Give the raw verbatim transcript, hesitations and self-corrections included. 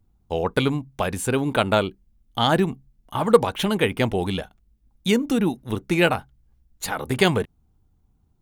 ഹോട്ടലും പരിസരവും കണ്ടാൽ ആരും അവിടെ ഭക്ഷണം കഴിക്കാൻ പോകില്ല, എന്തൊരു വൃത്തികേടാ, ഛർദ്ദിക്കാൻ വരും.